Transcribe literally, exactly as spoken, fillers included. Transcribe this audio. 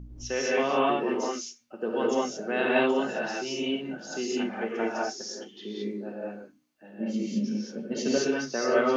Says God, the ones, the ones rare ones I've seen, I've seen, I've seen, to uh, uh, steroids.